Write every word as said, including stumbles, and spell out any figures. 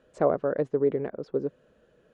however, as the reader knows, was a